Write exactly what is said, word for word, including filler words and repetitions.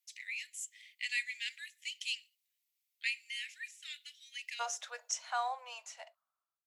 experience. And I remember thinking, I never thought the Holy Ghost would tell me to